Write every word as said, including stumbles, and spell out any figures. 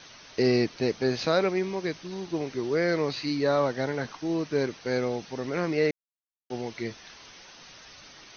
Eh, te, pensaba lo mismo que tú, como que bueno, sí, ya bacán en la scooter, pero por lo menos a mí hay como que